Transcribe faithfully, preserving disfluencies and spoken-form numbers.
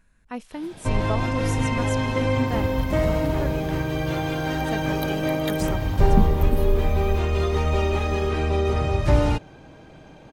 I fancy Baldur's must be even better. said the lady herself.